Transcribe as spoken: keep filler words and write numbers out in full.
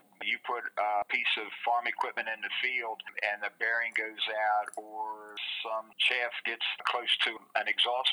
You put a piece of farm equipment in the field and the bearing goes out or some chaff gets close to an exhaust